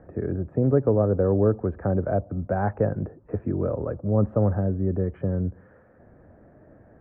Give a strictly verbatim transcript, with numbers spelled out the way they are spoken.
too, is it seems like a lot of their work was kind of at the back end, if you will. Like once someone has the addiction,